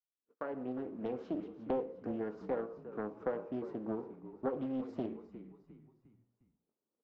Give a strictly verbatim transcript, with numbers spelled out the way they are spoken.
five minute message back to yourself from five years ago, what do you say?